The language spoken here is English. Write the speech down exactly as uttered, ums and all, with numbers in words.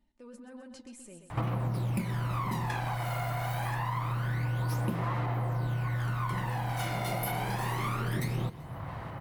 There was no one to be seen.